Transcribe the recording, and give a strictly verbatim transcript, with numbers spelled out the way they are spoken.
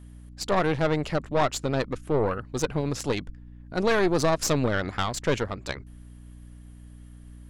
Stoddard, having kept watch the night before, was at home asleep, and Larry was off somewhere in the house treasure hunting.